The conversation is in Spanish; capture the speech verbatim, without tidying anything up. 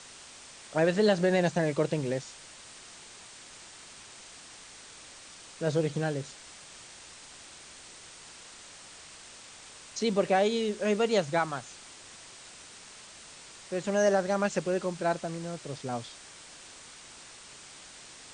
A veces las venden hasta en el Corte Inglés. Las originales. Sí, porque hay, hay varias gamas. Entonces una de las gamas se puede comprar también en otros lados.